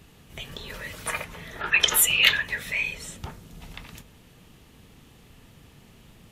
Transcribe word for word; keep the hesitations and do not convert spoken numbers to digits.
I knew it. I can see it on your face.